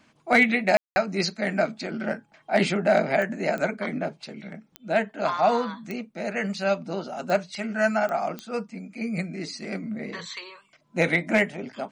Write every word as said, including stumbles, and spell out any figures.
Why did I have this kind of children? I should have had the other kind of children. That uh, how the parents of those other children are also thinking in the same way. The same. The regret will come.